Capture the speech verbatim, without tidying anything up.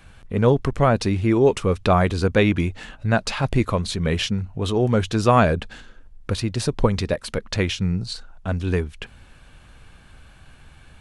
In all propriety he ought to have died as a baby, and that happy consummation was almost desired, but he disappointed expectations and lived.